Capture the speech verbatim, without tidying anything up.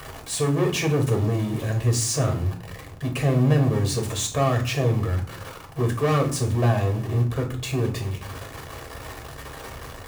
Sir Richard of the Lee and his son became members of the Star Chamber with grants of land in perpetuity.